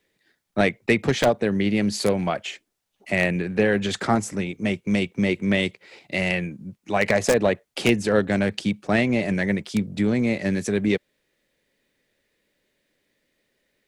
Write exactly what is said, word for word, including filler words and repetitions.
Like they push out their mediums so much, and they're just constantly make, make, make, make. And like I said, like kids are going to keep playing it and they're going to keep doing it. And it's going to be a